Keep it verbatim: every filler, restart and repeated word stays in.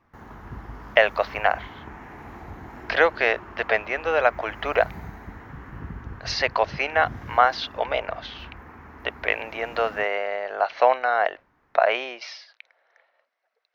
El cocinar. Creo que dependiendo de la cultura se cocina más o menos, dependiendo de la zona, el país,